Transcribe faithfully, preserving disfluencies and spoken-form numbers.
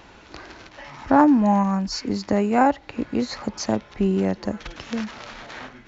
романс из доярки из хацапетовки